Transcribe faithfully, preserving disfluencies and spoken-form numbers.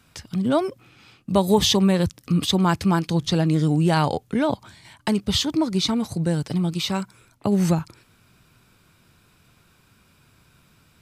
אני לא בראש שומרת, שומעת מנטרות של אני ראויה, או לא. אני פשוט מרגישה מחוברת, אני מרגישה אהובה.